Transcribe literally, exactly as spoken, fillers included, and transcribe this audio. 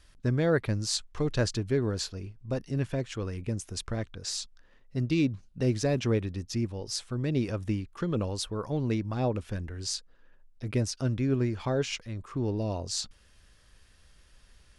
The Americans protested vigorously, but ineffectually, against this practice. Indeed, they exaggerated its evils, for many of the criminals were only mild offenders against unduly harsh and cruel laws.